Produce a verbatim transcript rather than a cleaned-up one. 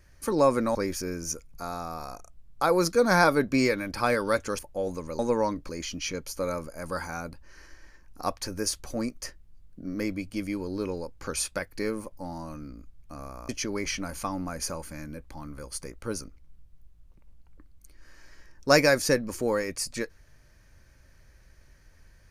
For Love in All Places, uh, I was going to have it be an entire retro of all the, all the wrong relationships that I've ever had up to this point. Maybe give you a little perspective on uh, the situation I found myself in at Pondville State Prison. Like I've said before, it's just